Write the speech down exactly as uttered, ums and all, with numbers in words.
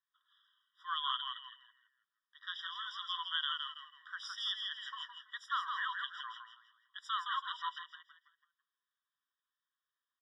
for a lot of people. Because you lose a little bit of perceived control. It's not real control. It's not real control.